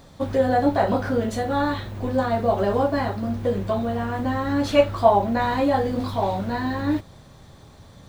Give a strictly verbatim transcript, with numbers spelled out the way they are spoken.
กูเตือนแล้วตั้งแต่เมื่อคืนใช่ป่ะกูไลน์บอกแล้วว่าแบบมึงตื่นตรงเวลานะเช็คของนะอย่าลืมของนะ